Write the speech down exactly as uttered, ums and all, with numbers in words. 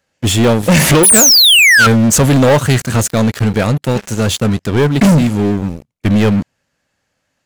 Bist du ja geflogen. ähm, so viele Nachrichten kann ich gar nicht beantworten. Das war dann mit der Rüebli, wo bei mir